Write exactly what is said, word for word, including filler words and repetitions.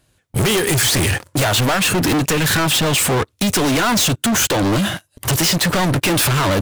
Meer investeren. Ja, ze waarschuwt in de Telegraaf zelfs voor Italiaanse toestanden. Dat is natuurlijk wel een bekend verhaal. Hè?